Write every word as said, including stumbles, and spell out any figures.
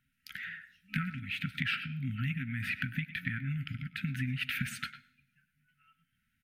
Dadurch, dass die Schrauben regelmäßig bewegt werden, rotten sie nicht fest.